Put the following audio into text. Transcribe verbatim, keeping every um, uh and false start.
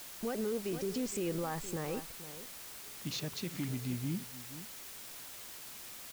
What movie did you see last night? دیشب چه فیلمی دیدی؟